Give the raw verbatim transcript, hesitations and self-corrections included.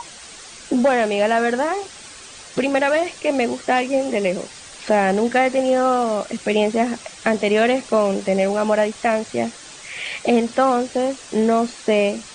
Bueno, amiga, la verdad, primera vez que me gusta alguien de lejos. O sea, nunca he tenido experiencias anteriores con tener un amor a distancia. Entonces, no sé